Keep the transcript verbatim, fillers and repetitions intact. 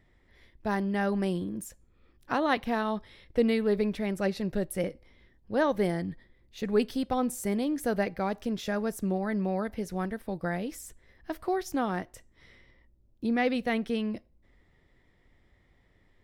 By no means. I like how the New Living Translation puts it. Well then, should we keep on sinning so that God can show us more and more of His wonderful grace? Of course not. You may be thinking,